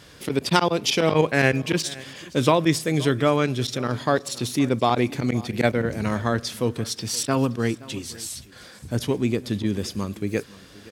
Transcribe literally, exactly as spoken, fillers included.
for the talent show, and just as all these things are going, just in our hearts to see the body coming together and our hearts focused to celebrate Jesus. That's what we get to do this month. We get